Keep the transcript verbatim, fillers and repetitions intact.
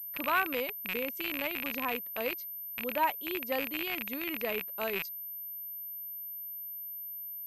देखबामे बेसी नहि बुझाइत अछि मुदा ई जल्दिये जुड़ि जाइत अछि।